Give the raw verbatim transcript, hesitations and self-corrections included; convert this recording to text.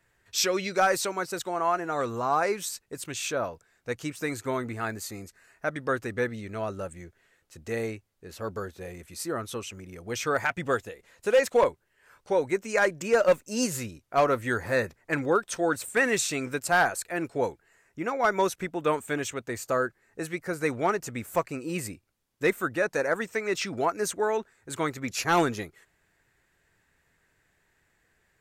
show you guys so much that's going on in our lives. It's Michelle that keeps things going behind the scenes. Happy birthday, baby. You know I love you. Today is her birthday. If you see her on social media, wish her a happy birthday. Today's quote, quote, get the idea of easy out of your head and work towards finishing the task, end quote. You know why most people don't finish what they start? Is because they want it to be fucking easy. They forget that everything that you want in this world is going to be challenging.